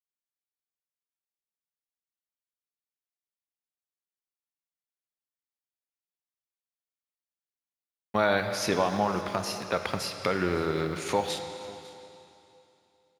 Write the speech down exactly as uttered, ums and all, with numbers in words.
Ouais, c'est vraiment le princi la principale, heu, force